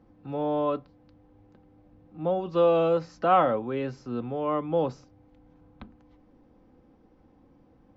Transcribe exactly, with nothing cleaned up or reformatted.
Mow, mow the star with more moss.